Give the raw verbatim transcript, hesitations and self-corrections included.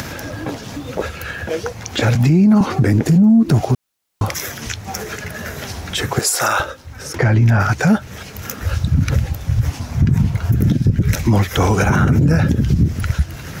Giardino ben tenuto, c'è questa scalinata molto grande,